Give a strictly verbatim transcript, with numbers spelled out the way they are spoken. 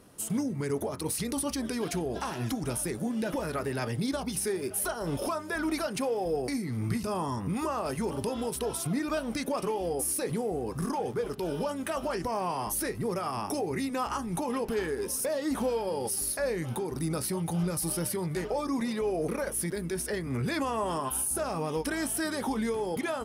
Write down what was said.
Número cuatrocientos ochenta y ocho, altura segunda cuadra de la avenida Vice, San Juan del Lurigancho. Invitan Mayordomos dos mil veinticuatro, señor Roberto Huancahualpa, señora Corina Ango López e hijos, en coordinación con la Asociación de Oruro, residentes en Lima. Sábado trece de julio, gran